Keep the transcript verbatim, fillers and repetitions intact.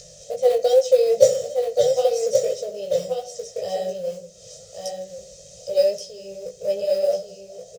I kind of gone through, I kind of gone past the spiritual meaning, past the spiritual um, meaning. Um, you know, if you, when you're,